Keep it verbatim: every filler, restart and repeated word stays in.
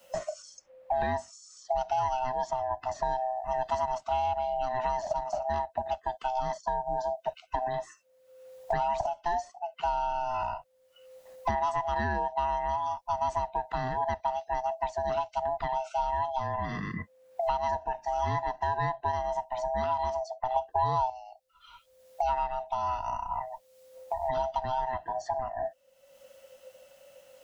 Es Mateo de la Rosa, lo que son, lo que se nos trae y agarras al escenario público que ya estamos un poquito más mayorcitos, que tal vez han habido en esa época una película de un personaje que nunca lo hicieron y ahora dan esa oportunidad de todo, ponen ese personaje, lo hacen su película y obviamente la gente mayor lo consume, ¿no?